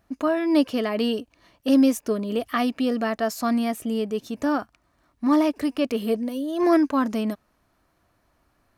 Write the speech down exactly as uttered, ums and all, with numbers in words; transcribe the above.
पढ्ने खेलाडी एमएस धोनीले आइपिएलबाट सन्यास लिएदेखि त मलाई क्रिकेट हेर्नै मन पर्दैन।